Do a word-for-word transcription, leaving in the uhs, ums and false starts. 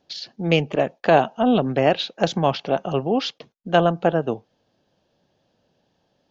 mentre que en l'anvers es mostra el bust de l'emperador.